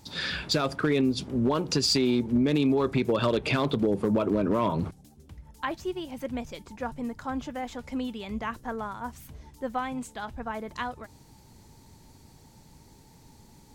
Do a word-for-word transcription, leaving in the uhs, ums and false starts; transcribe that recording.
South Koreans want to see many more people held accountable for what went wrong. I T V has admitted to dropping the controversial comedian Dapper Laughs. The Vine star provided outrage.